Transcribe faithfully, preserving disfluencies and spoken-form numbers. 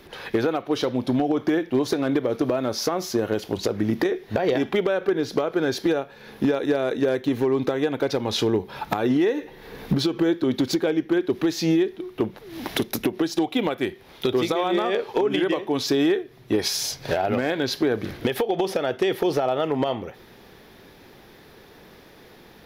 Et ça n'approche à mutu moko te, to sengande bato ba na sens et responsabilité. Et puis ba peine ba peine esprit il y a il y a il y a qui volontariat na kati ya masolo. Aye biso pe to to tikali pe to pesier to to to pesi to kimate. To zawana on dirait ba conseiller. Yes. Mais n'esprit bien. Mais faut que bo sanate, faut zalana nos membres.